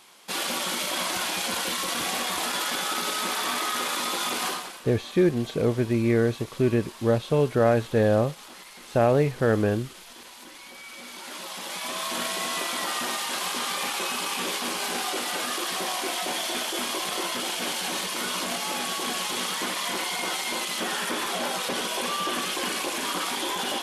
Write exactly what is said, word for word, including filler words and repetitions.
Their students over the years included Russell Drysdale, Sally Herman,